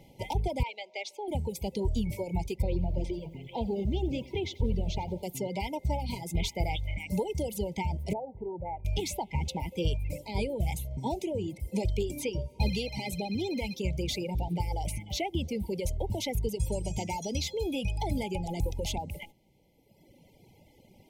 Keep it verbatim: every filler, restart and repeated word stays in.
Akadálymentes, szórakoztató informatikai magazin, ahol mindig friss újdonságokat szolgálnak fel a házmesterek. Bojtor Zoltán, Rauch Róbert és Szakács Máté. iOS, Android vagy pé cé? A gépházban minden kérdésére van válasz. Segítünk, hogy az okos eszközök forgatagában is mindig ön legyen a legokosabb.